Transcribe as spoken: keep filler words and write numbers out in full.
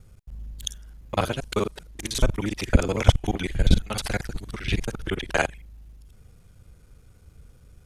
Malgrat tot, dins la política d'obres públiques no es tracta d'un projecte prioritari.